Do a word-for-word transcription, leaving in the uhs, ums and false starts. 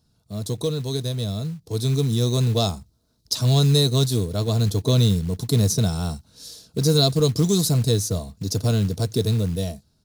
어, 조건을 보게 되면 보증금 이억 원과 창원 내 거주라고 하는 조건이 뭐 붙긴 했으나 어쨌든 앞으로는 불구속 상태에서 이제 재판을 이제 받게 된 건데